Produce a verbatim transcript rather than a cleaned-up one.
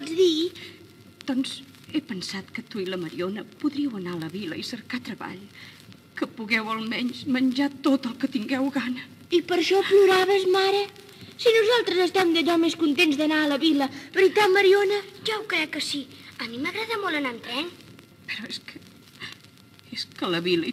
dir... Doncs he pensat que tu i la Mariona podríeu anar a la vila i cercar treball, que pugueu almenys menjar tot el que tingueu gana. I per això ploraves, mare? Si nosaltres estem d'allò més contents d'anar a la vila, veritat, Mariona? Jo ho crec que sí. A mi m'agrada molt anar en tren. Però és que... és que a la vila